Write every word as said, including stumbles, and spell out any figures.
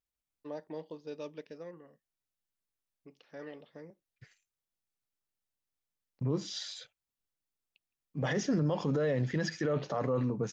معاك موقف زي ده قبل كده مع امتحان ولا حاجة؟ بص، بحس ان الموقف ده يعني في ناس كتير قوي بتتعرض له، بس